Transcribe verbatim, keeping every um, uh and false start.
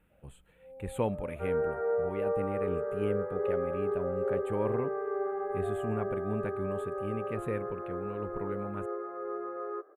que son, por ejemplo, ¿voy a tener el tiempo que amerita un cachorro? Eso es una pregunta que uno se tiene que hacer, porque uno de los problemas más